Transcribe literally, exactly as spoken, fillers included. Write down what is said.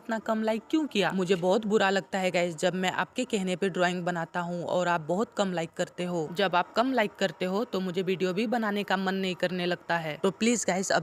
इतना कम लाइक क्यों किया? मुझे बहुत बुरा लगता है गाइस जब मैं आपके कहने पे ड्राइंग बनाता हूँ और आप बहुत कम लाइक करते हो। जब आप कम लाइक करते हो तो मुझे वीडियो भी बनाने का मन नहीं करने लगता है। तो प्लीज गाइस